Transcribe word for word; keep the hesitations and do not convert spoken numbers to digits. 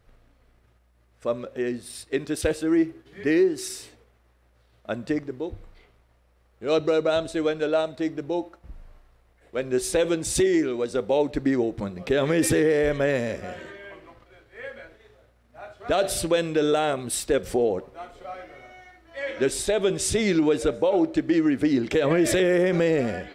from his intercessory days and take the book. You know what Brother Branham said when the Lamb take the book? When the seventh seal was about to be opened. Can we say amen? Amen. That's when the Lamb stepped forth. The seventh seal was about to be revealed. Can we say amen?